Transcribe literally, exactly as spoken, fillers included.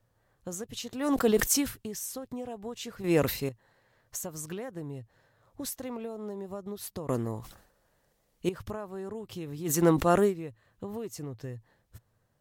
запечатлен коллектив из сотни рабочих верфи со взглядами, устремленными в одну сторону. Их правые руки в едином порыве вытянуты,